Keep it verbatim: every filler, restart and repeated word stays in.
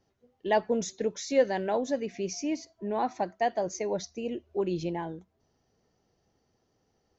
La construcció de nous edificis no ha afectat el seu estil original.